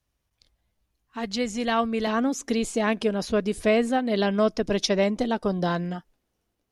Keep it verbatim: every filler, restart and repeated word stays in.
Agesilao Milano scrisse anche una sua difesa nella notte precedente la condanna.